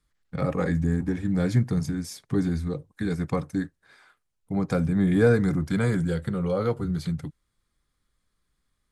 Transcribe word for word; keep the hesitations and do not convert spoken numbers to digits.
a raíz de- del gimnasio, entonces pues eso que ya hace parte como tal de mi vida, de mi rutina y el día que no lo haga pues me siento